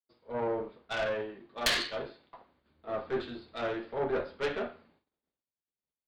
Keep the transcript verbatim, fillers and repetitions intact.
of a glassy case uh, features a fold-out speaker